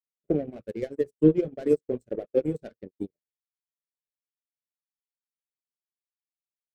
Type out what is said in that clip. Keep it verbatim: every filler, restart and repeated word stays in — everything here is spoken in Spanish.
como material de estudio en varios conservatorios argentinos.